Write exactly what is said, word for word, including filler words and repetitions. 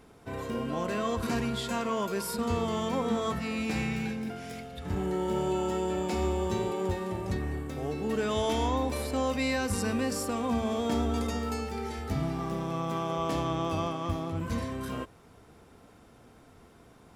خمار آخرین شراب ساقی تو، عبور آفتابی از زمستان